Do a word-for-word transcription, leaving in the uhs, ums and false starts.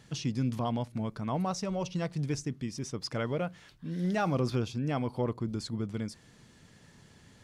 един-двама в моя канал, аз имам още някакви двеста и петдесет сабскрайбъра. Няма, разбираш, няма хора, които да си губят време.